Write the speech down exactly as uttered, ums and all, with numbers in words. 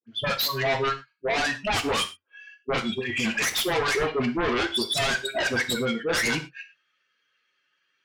successfully offered Ronnie Kaplan. Presentation, Exploring Open Borders, the Science and Ethics of Immigration.